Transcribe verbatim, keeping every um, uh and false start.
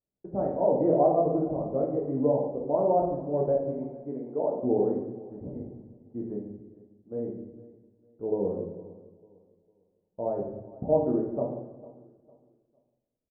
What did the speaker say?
Entertain. Oh yeah, I love a good time. Don't get me wrong, but my life is more about giving giving God glory than Him giving me glory. I ponder it sometimes.